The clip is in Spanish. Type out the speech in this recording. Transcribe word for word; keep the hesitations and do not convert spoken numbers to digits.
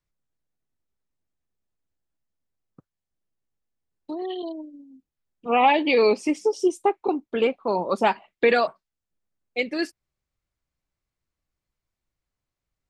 Mm, Rayos, eso sí está complejo. O sea, pero entonces,